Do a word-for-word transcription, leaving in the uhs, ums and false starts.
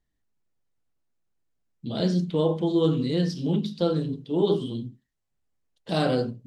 Mas atual polonês, muito talentoso. Cara,